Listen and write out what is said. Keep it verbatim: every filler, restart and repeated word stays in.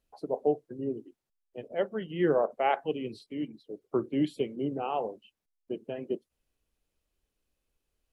to the whole community. And every year, our faculty and students are producing new knowledge that then gets